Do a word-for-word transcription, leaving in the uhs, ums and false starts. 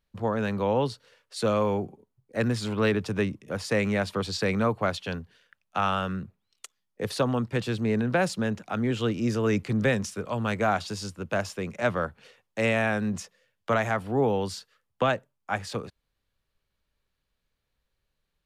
important than goals. So, and this is related to the uh, saying yes versus saying no question. Um, if someone pitches me an investment, I'm usually easily convinced that, oh my gosh, this is the best thing ever. And, but I have rules, but I, so